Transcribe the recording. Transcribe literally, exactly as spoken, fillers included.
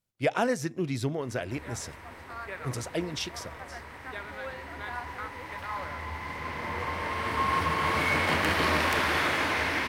Wir alle sind nur die Summe unserer Erlebnisse, unseres eigenen Schicksals.